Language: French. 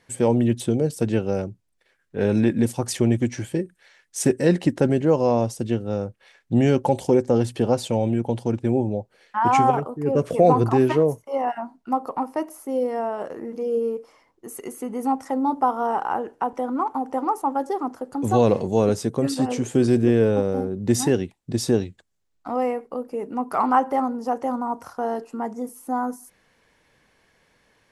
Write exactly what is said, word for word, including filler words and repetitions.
fais en milieu de semaine, c'est-à-dire euh, euh, les, les fractionnés que tu fais, c'est elle qui t'améliore à, c'est-à-dire euh, mieux contrôler ta respiration, mieux contrôler tes mouvements. Et tu vas Ah, ok, essayer ok. d'apprendre Donc en fait, déjà. c'est euh, donc, en fait, c'est euh, les c'est c'est des entraînements par euh, al- alternance, alternance, on va dire, un truc comme ça. Voilà, voilà, c'est comme si tu Euh, faisais des, ok. euh, des Ouais. séries, des séries. Ouais, ok. Donc on alterne, j'alterne entre, euh, tu m'as dit cinq